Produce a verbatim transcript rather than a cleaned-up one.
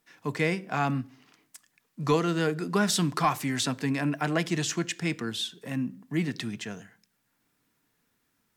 Okay, um, go to the go have some coffee or something, and I'd like you to switch papers and read it to each other.